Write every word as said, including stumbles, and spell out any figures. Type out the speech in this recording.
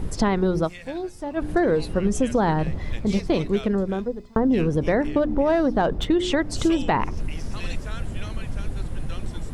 This time it was a full set of furs for Missus Ladd, and to think we can remember the time he was a barefoot boy without two shirts to his back.